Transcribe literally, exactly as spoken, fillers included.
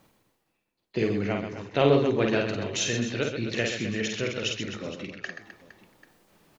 Té un gran portal adovellat en el centre i tres finestres d'estil gòtic.